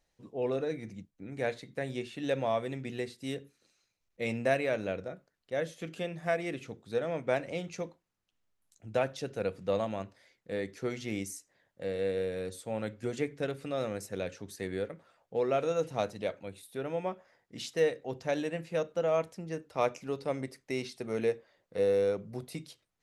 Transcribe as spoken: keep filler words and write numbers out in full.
Oralara gittim. Gerçekten yeşille mavinin birleştiği ender yerlerden. Gerçi Türkiye'nin her yeri çok güzel ama ben en çok Datça tarafı, Dalaman, e, Köyceğiz, e, sonra Göcek tarafını da mesela çok seviyorum. Oralarda da tatil yapmak istiyorum ama işte otellerin fiyatları artınca tatil rotam bir tık değişti. Böyle e, butik